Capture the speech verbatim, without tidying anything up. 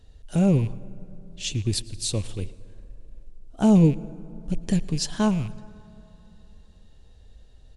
"Oh," she whispered softly. "Oh, but that was hard."